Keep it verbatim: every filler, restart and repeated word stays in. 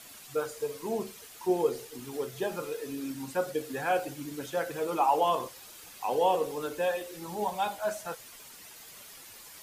بس الروت كوز اللي هو الجذر المسبب لهذه المشاكل هذول عوارض عوارض ونتائج انه هو ما تاثر